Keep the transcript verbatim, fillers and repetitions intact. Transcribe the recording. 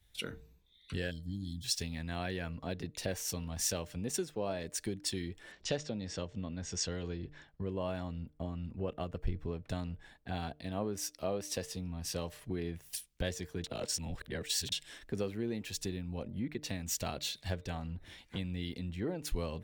Sure. Yeah, really interesting. And I um I did tests on myself, and this is why it's good to test on yourself and not necessarily rely on on what other people have done. Uh, and I was I was testing myself with basically small because I was really interested in what Yucatan Starch have done in the endurance world.